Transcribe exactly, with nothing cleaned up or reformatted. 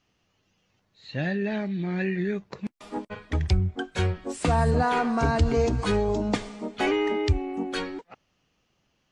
Salam alaikum. Salam alaikum.